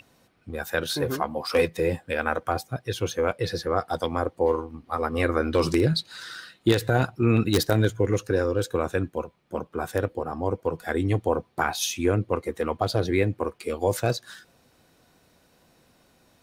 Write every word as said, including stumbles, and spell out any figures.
de hacerse uh-huh. famosete, de ganar pasta, eso se va, ese se va a tomar por a la mierda en dos días y está y están después los creadores que lo hacen por, por placer, por amor, por cariño, por pasión, porque te lo pasas bien, porque gozas.